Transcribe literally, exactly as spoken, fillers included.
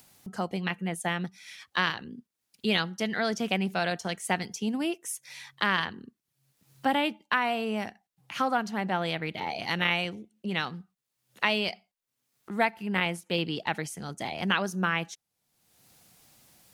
coping mechanism. Um, you know, didn't really take any photo till like seventeen weeks. Um, but I, I held onto my belly every day, and I, you know, I recognized baby every single day, and that was my